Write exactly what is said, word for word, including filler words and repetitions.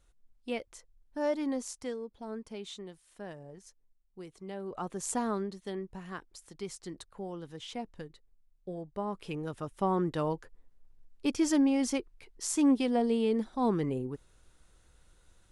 Yet, heard in a still plantation of firs, with no other sound than perhaps the distant call of a shepherd or barking of a farm dog, it is a music singularly in harmony with